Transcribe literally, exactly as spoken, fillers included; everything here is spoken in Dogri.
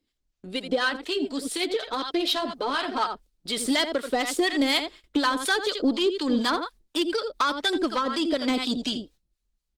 विद्यार्थी गुस्से च आपे शा बाहर हा जिसलै प्रोफेसर ने क्लासा च उदी तुलना इक आतंकवादी कन्नै कीती।